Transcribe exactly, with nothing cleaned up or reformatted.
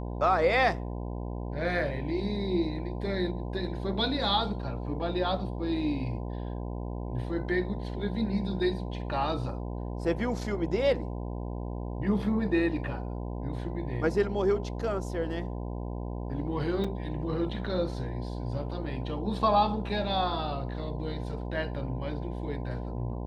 Ah, é? É, ele, ele, ele, ele foi baleado, cara. Foi baleado, foi... Ele foi pego desprevenido dentro de casa. Você viu o filme dele? Vi o filme dele, cara. Vi o filme dele. Mas ele morreu de câncer, né? Ele morreu, ele morreu de câncer, isso, exatamente. Alguns falavam que era aquela doença tétano, mas não foi tétano.